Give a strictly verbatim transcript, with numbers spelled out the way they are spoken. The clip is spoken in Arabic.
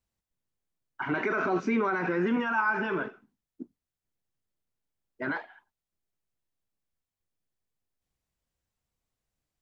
احنا كده خالصين، ولا هتعزمني ولا اعزمك؟ يعني